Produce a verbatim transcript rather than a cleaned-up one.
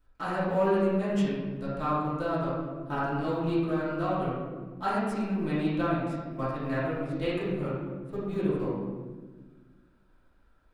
I have already mentioned that Thakur had an only granddaughter. I had seen her many times, but had never mistaken her for beautiful.